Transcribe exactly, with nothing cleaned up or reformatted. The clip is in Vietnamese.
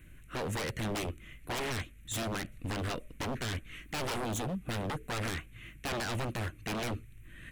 Hậu vệ Thanh Bình, Quang Hải, Duy Mạnh, Văn Hậu, Tấn Tài, Tam vệ Hùng Dũng, Hoàng Đức, Quang Hải, Tam đạo Văn Tàng, Tiến Linh.